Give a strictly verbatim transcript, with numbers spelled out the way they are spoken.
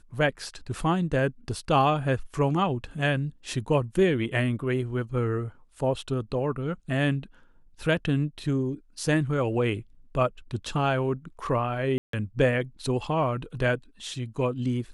vexed to find that the star had flown out, and she got very angry with her foster daughter and threatened to send her away. But the child cried and begged so hard that she got leave